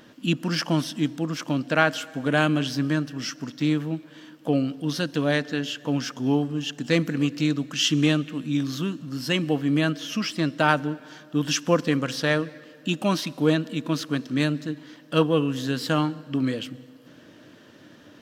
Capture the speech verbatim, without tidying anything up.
e por os, e por os contratos, programas de desenvolvimento esportivo com os atletas, com os clubes, que têm permitido o crescimento e o desenvolvimento sustentado do desporto em Barcelos e, consequente, e consequentemente, a valorização do mesmo.